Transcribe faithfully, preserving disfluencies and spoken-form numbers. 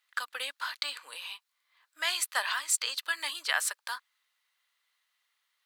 کپڑے پھٹے ہوئے ہیں، میں اس طرح اسٹیج پر نہیں جا سکتا۔